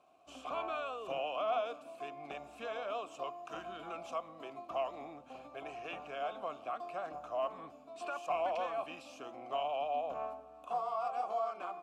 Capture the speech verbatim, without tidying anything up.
Fremad! For at finde en fjer, så gylden som en konge. Men helt ærligt, hvor langt kan han komme? Stop, så beklager. Vi synger.